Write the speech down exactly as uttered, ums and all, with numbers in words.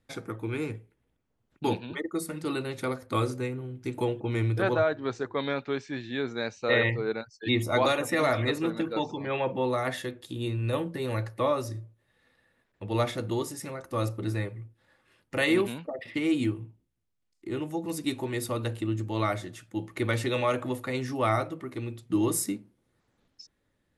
pra comer. Bom, Uhum. primeiro que eu sou intolerante à lactose, daí não tem como comer muita bolacha. Verdade, você comentou esses dias, né, essa É, intolerância aí que isso. Agora, corta sei lá, muito da sua mesmo se eu for comer alimentação. uma bolacha que não tem lactose, uma bolacha doce sem lactose, por exemplo, pra eu Uhum. ficar cheio, eu não vou conseguir comer só daquilo de bolacha, tipo, porque vai chegar uma hora que eu vou ficar enjoado, porque é muito doce.